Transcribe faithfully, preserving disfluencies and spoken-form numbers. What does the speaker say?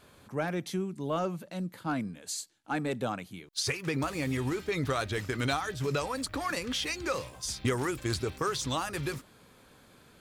Gratitude, love, and kindness. I'm Ed Donahue. Save big money on your roofing project at Menards with Owens Corning Shingles. Your roof is the first line of defense.